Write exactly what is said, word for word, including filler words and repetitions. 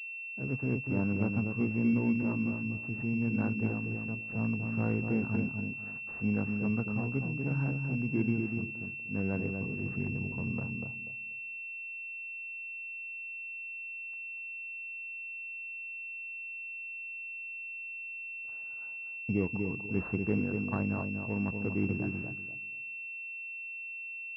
Evet evet yani zaten projenin ne olacağını, projenin nerede yanlış yapacağını bu sayede hani, hani simülasyonda kaldırınca her türlü görüyorsun neler yapabileceğini bu konuda. Yok yok desteklemiyorum, aynı aynı formatta değiller.